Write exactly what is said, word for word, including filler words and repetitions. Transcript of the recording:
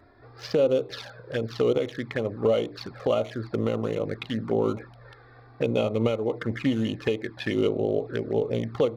set it, and so it actually kind of writes, it flashes the memory on the keyboard, and now no matter what computer you take it to, it will, it will, and you plug